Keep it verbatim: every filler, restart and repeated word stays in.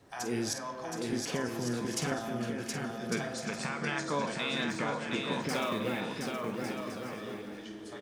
is to care for the tabernacle, the, the, the tabernacle and God's people. So,